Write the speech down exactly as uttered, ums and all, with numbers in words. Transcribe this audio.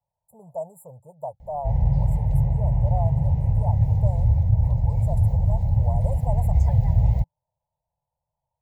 मिनिटांनी संकेत धाडटा अशें दिसपी अंतराळ आनी आकृतायेन खगोलशास्त्रज्ञांक वारेंच घाला सांगता.